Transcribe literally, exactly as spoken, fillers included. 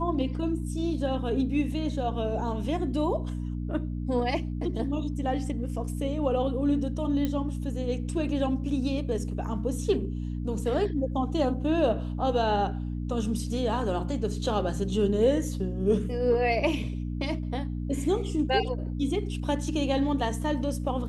mais comme si, genre, il buvait, genre, euh, un verre d'eau. Ouais. Et puis moi, j'étais là, j'essayais de me forcer. Ou alors, au lieu de tendre les jambes, je faisais tout avec les jambes pliées parce que, bah, impossible. Donc, c'est vrai que je me sentais un peu, euh, ah bah, attends, je me suis dit, ah, dans leur tête, ils doivent se dire, ah bah, cette jeunesse. euh. Ouais. Et sinon, tu, Bah, tu disais que tu pratiques également de la salle de sport